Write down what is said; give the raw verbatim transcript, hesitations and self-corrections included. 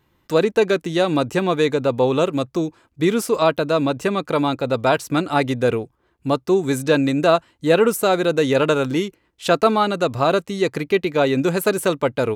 ತ್ವರಿತಗತಿಯ ಮಧ್ಯಮ ವೇಗದ ಬೌಲರ್ ಮತ್ತು ಬಿರುಸು ಆಟದ ಮಧ್ಯಮ ಕ್ರಮಾಂಕದ ಬ್ಯಾಟ್ಸ್ಮನ್ ಆಗಿದ್ದರು ಮತ್ತು ವಿಸ್ಡನ್ನಿಂದ ಎರಡು ಸಾವಿರದ ಎರಡರಲ್ಲಿ, ಶತಮಾನದ ಭಾರತೀಯ ಕ್ರಿಕೆಟಿಗ ಎಂದು ಹೆಸರಿಸಲ್ಪಟ್ಟರು.